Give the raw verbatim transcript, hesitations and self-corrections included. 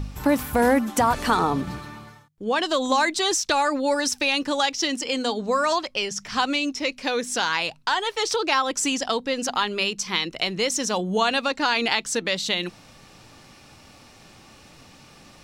Preferred dot com. One of the largest Star Wars fan collections in the world is coming to Kosai. Unofficial Galaxies opens on May tenth, and this is a one-of-a-kind exhibition.